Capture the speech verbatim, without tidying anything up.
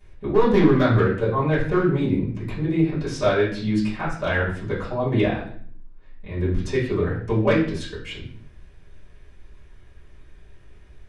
It will be remembered that on their third meeting, the committee had decided to use cast iron for the Columbiad, and in particular, the white description.